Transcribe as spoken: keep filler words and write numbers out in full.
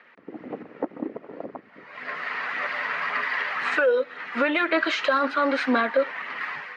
Phil, will you take a stance on this matter?